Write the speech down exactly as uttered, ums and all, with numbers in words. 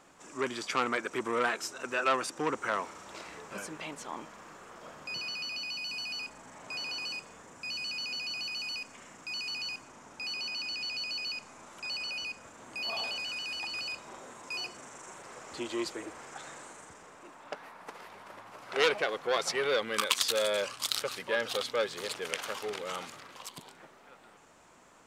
Really just trying to make the people relax that are a sport apparel. Put some pants on. T G speaking. We had a couple of quite together. I mean, it's uh, fifty games, so I suppose you have to have a couple. Um,